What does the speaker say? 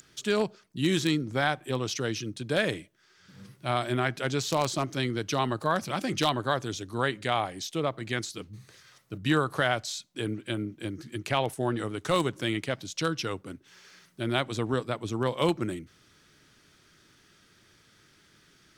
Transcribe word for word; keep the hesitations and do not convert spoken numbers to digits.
Still using that illustration today. Uh, and I, I just saw something that John MacArthur, I think John MacArthur is a great guy. He stood up against the, the bureaucrats in, in, in, in California over the COVID thing and kept his church open. And that was a real, that was a real opening.